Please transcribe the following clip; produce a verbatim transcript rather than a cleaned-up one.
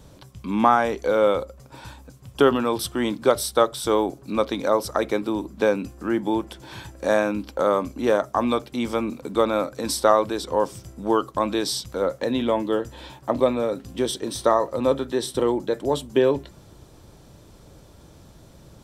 my uh, terminal screen got stuck, so nothing else I can do than reboot. And um, yeah, I'm not even gonna install this or work on this uh, any longer. I'm gonna just install another distro that was built